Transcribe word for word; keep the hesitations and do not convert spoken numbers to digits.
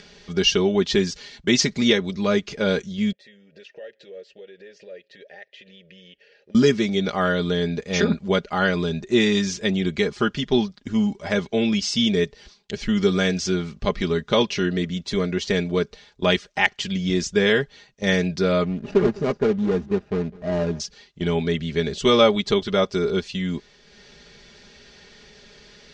of the show, which is basically I would like uh, you to describe to us what it is like to actually be living in Ireland and sure. what Ireland is, and you know, get for people who have only seen it through the lens of popular culture, maybe to understand what life actually is there. And um, sure, it's not going to be as different as, you know, maybe Venezuela. We talked about a, a few